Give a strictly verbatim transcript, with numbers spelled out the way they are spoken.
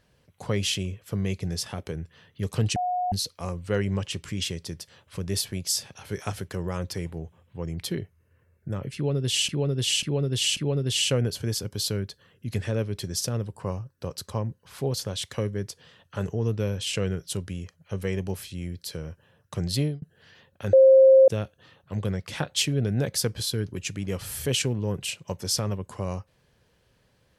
Quaishi, for making this happen. Your contributions are very much appreciated for this week's Af- Africa Roundtable Volume two. Now, if you wanted the sh- you wanted the sh- you wanted the sh- you wanted the show notes for this episode, you can head over to the sound of accra dot com forward slash COVID, and all of the show notes will be available for you to consume. And that, I'm going to catch you in the next episode, which will be the official launch of the Sound of Accra.